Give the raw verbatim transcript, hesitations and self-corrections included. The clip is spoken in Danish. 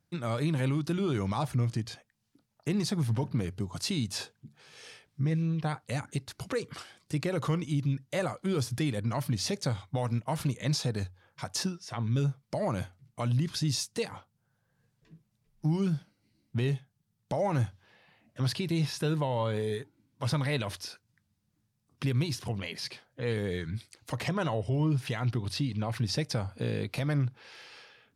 og en regel ud, det lyder jo meget fornuftigt. Endelig så kan vi få bugt med bureaukratiet. Men der er et problem. Det gælder kun i den aller yderste del af den offentlige sektor, hvor den offentlige ansatte har tid sammen med borgerne. Og lige præcis der, ude ved borgerne, er måske det sted, hvor, øh, hvor sådan en regelloft bliver mest problematisk. Øh, for kan man overhovedet fjerne bureaukrati i den offentlige sektor? Øh, kan man